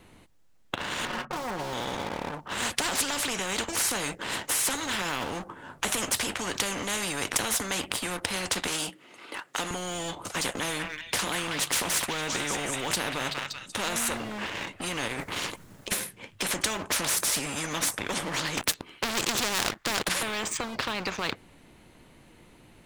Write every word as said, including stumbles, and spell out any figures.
Oh, that's lovely though. It also, somehow, I think to people that don't know you, it does make you appear to be a more, I don't know, kind, trustworthy or whatever person. You know, if, if a dog trusts you, you must be all right. Yeah, but there is some kind of like